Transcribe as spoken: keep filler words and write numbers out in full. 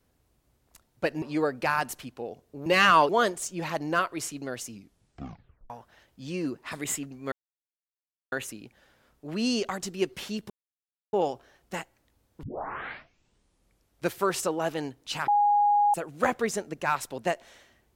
But you are God's people. Now, once you had not received mercy, you have received mercy. We are to be a people that the first eleven chapters that represent the gospel, that